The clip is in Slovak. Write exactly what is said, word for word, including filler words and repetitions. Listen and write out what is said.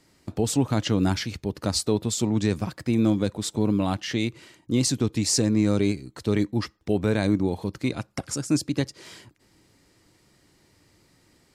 poslucháčov našich podcastov, to sú ľudia v aktívnom veku, skôr mladší. Nie sú to tí seniori, ktorí už poberajú dôchodky. A tak sa chcem spýtať,